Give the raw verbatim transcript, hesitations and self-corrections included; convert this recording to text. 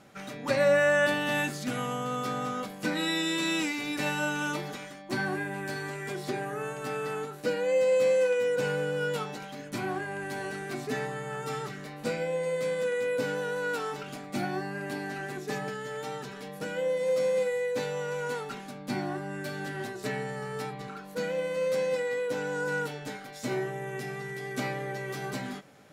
Where's your freedom? Where's your freedom? Where's your freedom? Where's your freedom? Where's your freedom? Say